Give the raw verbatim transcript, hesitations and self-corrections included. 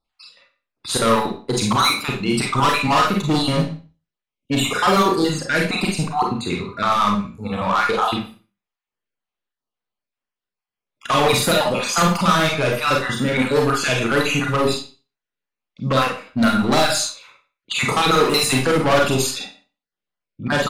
So it's a great, it's a great market to be in. And Chicago is, I think it's important too. Um, you know, I, I always felt like sometimes I feel like there's maybe an oversaturation of race, but nonetheless, Chicago is the third largest metro